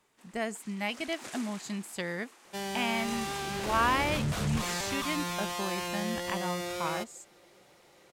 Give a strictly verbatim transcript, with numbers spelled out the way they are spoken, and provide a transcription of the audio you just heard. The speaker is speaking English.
does negative emotion serve, and why you shouldn't avoid them at all costs?